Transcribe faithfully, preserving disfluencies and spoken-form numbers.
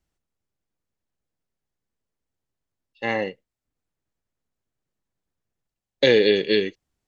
ใช่เออเออเออ